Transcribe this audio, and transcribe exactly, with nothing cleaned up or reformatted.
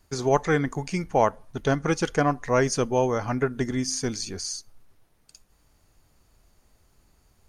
Is water in a cooking pot, the temperature cannot rise above one hundred degrees Celsius.